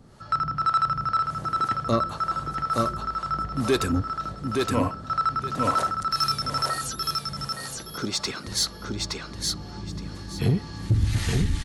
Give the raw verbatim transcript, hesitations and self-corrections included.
あ、あ、出ても出ても出てもクリスティアンです。クリスティアンです。クリスティアンです。え？え？